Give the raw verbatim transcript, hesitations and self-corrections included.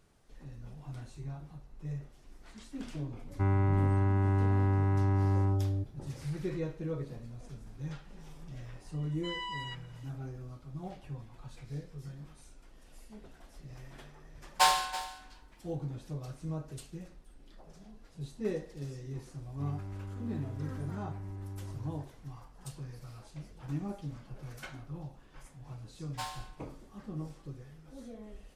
お話があって、そしてこう続けてやってるわけじゃありませんので、えー、そういう、えー、流れの中の今日の箇所でございます。えー、多くの人が集まってきて、そして、えー、イエス様は船の上からその、まあ、例え話、種まきの例えなどをお話をなさった後のことであります。